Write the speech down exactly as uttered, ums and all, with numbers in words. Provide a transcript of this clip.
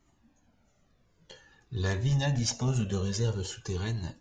La Vina dispose de réserves souterraines